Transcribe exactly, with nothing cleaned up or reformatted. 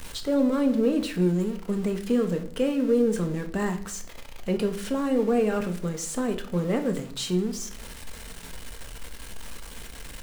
They'll mind me truly when they feel the gay wings on their backs and can fly away out of my sight whenever they choose.